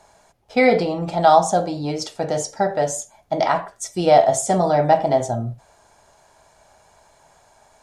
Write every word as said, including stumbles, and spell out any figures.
Pyridine can also be used for this purpose and acts via a similar mechanism.